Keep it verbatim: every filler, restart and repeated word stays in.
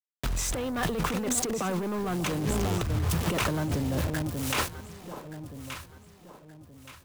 Stay Matte Liquid Lipstick by Rimmel London. Get the London look.